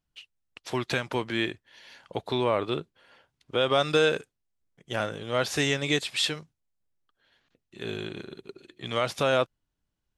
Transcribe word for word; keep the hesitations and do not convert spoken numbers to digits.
Full tempo bir okul vardı. Ve ben de yani üniversiteyi yeni geçmişim. Ee, Üniversite hayatı